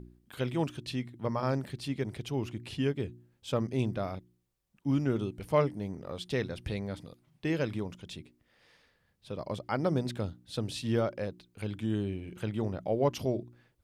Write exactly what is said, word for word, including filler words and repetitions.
religionskritik var meget en kritik af den katolske kirke, som en, der udnyttede befolkningen og stjal deres penge og sådan noget. Det er religionskritik. Så der er også andre mennesker, som siger, at religi- religion er overtro,